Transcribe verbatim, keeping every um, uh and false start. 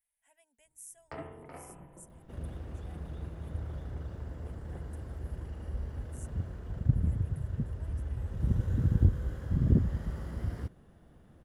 Having been so long out of service, I had become